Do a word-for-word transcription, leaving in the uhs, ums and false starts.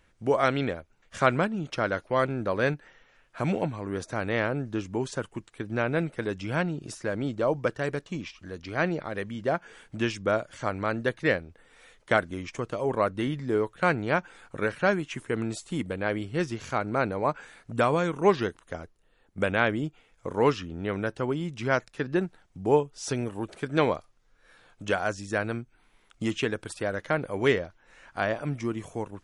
بۆ ئامینە خانمانی چالاکوان دەڵێن هەموو ئەم هەڵوێستانەیان دژ بەو سەرکوتکردانن کە لە جیهانی ئیسلامیدا و بەتایبەتیش لە جیهانی عەرەبیدا دژ بە خانمان دەکرێن. کارگەیشتوتە ئەو ڕادەی لە ئۆکرانیا ڕێکخراوێکی فێمینیستی بە ناوی هێزی خانمانەوە داوای ڕۆژێک بکات بە ناوی ڕۆژی نێونەتەوەیی جیهادکردن بۆ سنگ ڕوودکردنەوە. جا ئازیزانم، یەکێ لە پرسیارەکان ئەوەیە ئایا ئەم جۆری خۆڕوود